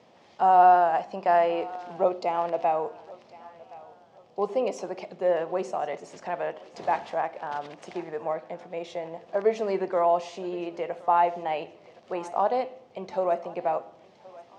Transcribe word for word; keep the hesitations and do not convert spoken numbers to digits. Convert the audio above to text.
Uh, I think I wrote down about, well, the thing is, so the, the waist audit, this is kind of a, to backtrack, um, to give you a bit more information. Originally, the girl, she did a five-night waist audit. In total, I think about